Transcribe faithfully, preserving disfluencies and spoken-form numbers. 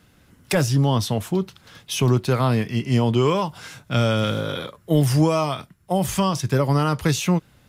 quasiment un sans faute sur le terrain et, et en dehors. Euh, on voit enfin, c'est-à-dire on a l'impression